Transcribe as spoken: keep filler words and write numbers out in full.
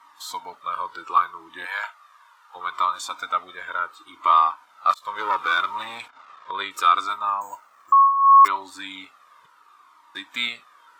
sobotného deadlineu udeje. Momentálne sa teda bude hrať iba Aston Villa Burnley, Leeds Arsenal, Chelsea City